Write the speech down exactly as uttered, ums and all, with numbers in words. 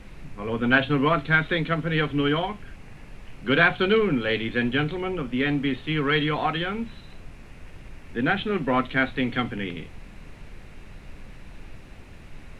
Hello, the National Broadcasting Company of New York. Good afternoon, ladies and gentlemen of the N B C radio audience. The National Broadcasting Company